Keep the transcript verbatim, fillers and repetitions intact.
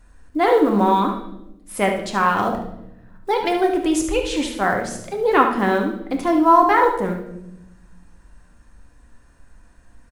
"No, Mamma," said the child. "Let me look at these pictures first, and then I'll come and tell you all about them."